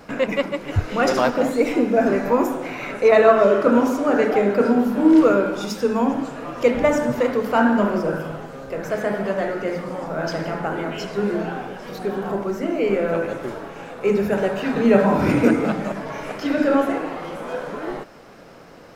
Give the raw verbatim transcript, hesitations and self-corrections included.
Moi, je trouve que c'est une bonne réponse. Et alors, euh, commençons avec euh, comment vous, euh, justement, quelle place vous faites aux femmes dans vos œuvres. Comme ça, ça vous donne à l'occasion euh, à chacun de parler un petit peu de, de ce que vous proposez et, euh, et de faire de la pub. Oui, Laurent. Qui veut commencer ?